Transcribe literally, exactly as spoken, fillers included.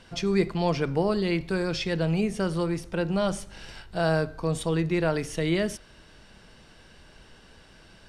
Znači uvijek može bolje i to je još jedan izazov ispred nas, konsolidirali se jesmo.